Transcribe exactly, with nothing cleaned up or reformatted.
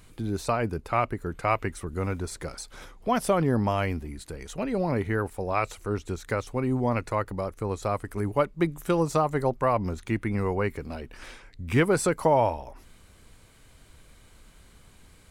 to decide the topic or topics we're going to discuss. What's on your mind these days? What do you want to hear philosophers discuss? What do you want to talk about philosophically? What big philosophical problem is keeping you awake at night? Give us a call.